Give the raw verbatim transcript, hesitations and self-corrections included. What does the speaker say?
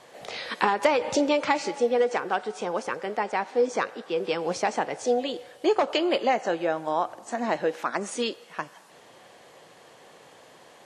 啊、呃，在今天開始今天的講道之前，我想跟大家分享一點點我小小的經歷。呢個經歷咧，就讓我真係去反思嚇。